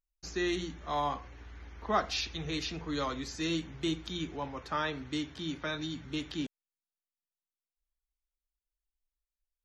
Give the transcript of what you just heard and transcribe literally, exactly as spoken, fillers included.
say uh, crutch in Haitian Creole. You say béquille one more time, béquille, finally béquille.